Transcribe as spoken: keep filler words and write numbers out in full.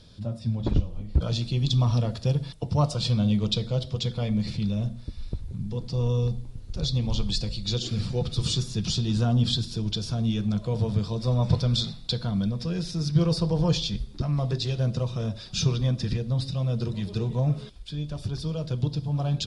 Fundacji Młodzieżowej. Azikiewicz ma charakter, opłaca się na niego czekać, poczekajmy chwilę, bo to też nie może być takich grzecznych chłopców, wszyscy przylizani, wszyscy uczesani jednakowo wychodzą, a potem czekamy. No to jest zbiór osobowości. Tam ma być jeden trochę szurnięty w jedną stronę, drugi w drugą, czyli ta fryzura, te buty pomarańczowe.